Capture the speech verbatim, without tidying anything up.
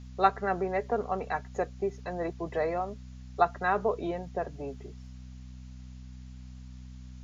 La knabineton oni akceptis en rifuĝejon, la knabo ien perdiĝis.